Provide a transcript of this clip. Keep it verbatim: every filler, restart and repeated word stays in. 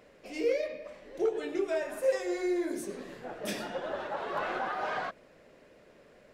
Qui pour une nouvelle séance.